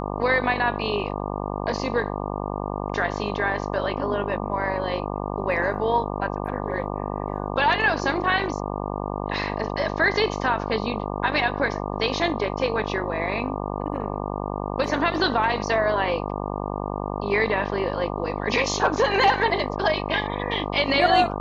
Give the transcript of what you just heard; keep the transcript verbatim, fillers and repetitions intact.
where it might not be a super dressy dress, but like a little bit more like wearable. That's a better word. But I don't know, sometimes at first it's tough because you, I mean, of course, they shouldn't dictate what you're wearing, mm-hmm. but sometimes the vibes are like, you're definitely like way more dressed up than them, and it's like, and they're yeah. like,